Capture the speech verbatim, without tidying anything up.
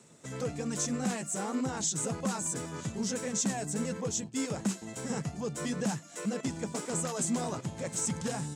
Только начинается, а наши запасы уже кончаются, нет больше пива. Ха, вот беда, напитков оказалось мало, как всегда.